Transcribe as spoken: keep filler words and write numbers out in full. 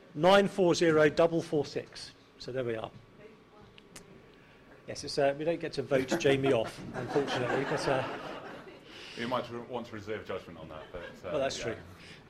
nine four zero four four six. So there we are. Yes, it's, uh, we don't get to vote Jamie off, unfortunately. But, uh, you might want to reserve judgment on that. But, uh, well, that's yeah. true.